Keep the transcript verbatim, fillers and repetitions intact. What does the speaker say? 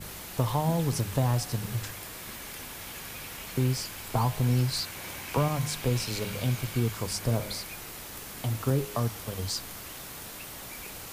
The hall was a vast intrigue. These balconies, broad spaces of amphitheatral steps, and great archways.